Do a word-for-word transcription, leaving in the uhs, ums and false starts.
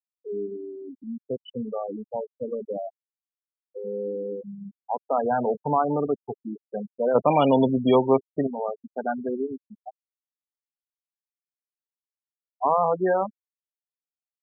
eee, Inception'da, Interstellar'da, eee, hatta yani Oppenheimer'ı da çok iyi işlemişler. Evet ama hani onun bir biyografi filmi var. Nitelendirebilir misin? Aa hadi ya.